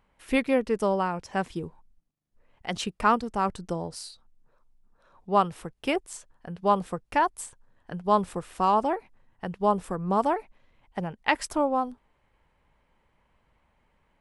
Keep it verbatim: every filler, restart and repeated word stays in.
Figured it all out, have you? And she counted out the dolls. One for Kit, and one for Cat, and one for Father, and one for Mother, and an extra one